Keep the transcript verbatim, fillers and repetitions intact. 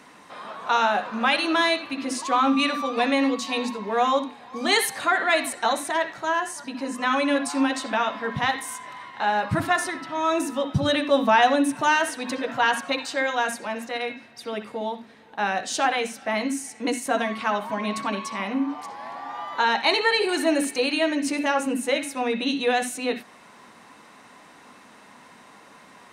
Uh, Mighty Mike, because strong, beautiful women will change the world. Liz Cartwright's LSAT class, because now we know too much about her pets. Uh, Professor Tong's political violence class. We took a class picture last Wednesday. It's really cool. Uh, Sade Spence, Miss Southern California twenty ten. Uh, anybody who was in the stadium in two thousand six when we beat U S C at